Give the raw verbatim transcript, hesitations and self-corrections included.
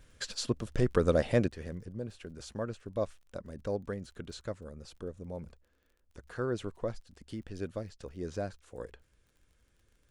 A slip of paper that I handed to him administered the smartest rebuff that my dull brains could discover on the spur of the moment. The cur is requested to keep his advice till he is asked for it.